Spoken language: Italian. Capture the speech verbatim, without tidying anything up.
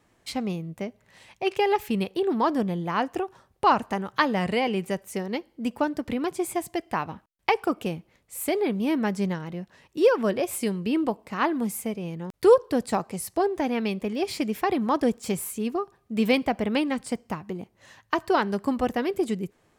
e che alla fine, in un modo o nell'altro, portano alla realizzazione di quanto prima ci si aspettava. Ecco che, se nel mio immaginario io volessi un bimbo calmo e sereno, tutto ciò che spontaneamente gli esce di fare in modo eccessivo diventa per me inaccettabile, attuando comportamenti giudiziari.